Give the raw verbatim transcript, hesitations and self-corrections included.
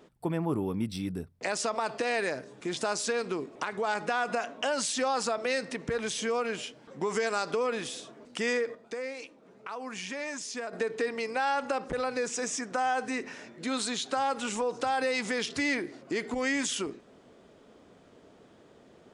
comemorou a medida. Essa matéria que está sendo aguardada ansiosamente pelos senhores governadores, que tem a urgência determinada pela necessidade de os estados voltarem a investir e, com isso,